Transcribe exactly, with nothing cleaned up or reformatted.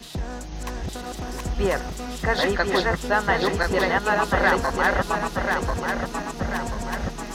Сбер, скажи, какой национальный герой Рамбо?